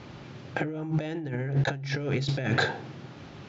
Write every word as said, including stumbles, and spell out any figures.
Around banner, control is back.